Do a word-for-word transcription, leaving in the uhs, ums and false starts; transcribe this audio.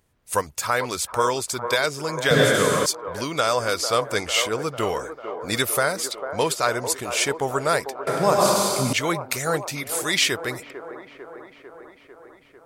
From timeless pearls to dazzling gemstones, Blue Nile has something she'll adore. Need it fast? Most items can ship overnight. Plus, enjoy guaranteed free shipping